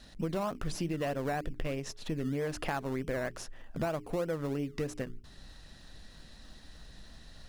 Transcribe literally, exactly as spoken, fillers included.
Mordaunt proceeded at a rapid pace to the nearest cavalry barracks, about a quarter of a league distant.